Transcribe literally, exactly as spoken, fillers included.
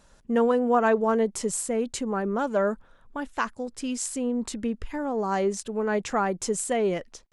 Knowing what I wanted to say to my mother, my faculties seemed to be paralyzed when I tried to say it.